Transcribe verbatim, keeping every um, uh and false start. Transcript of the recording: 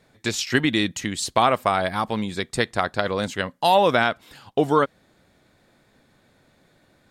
distributed to Spotify, Apple Music, TikTok, Tidal, Instagram, all of that over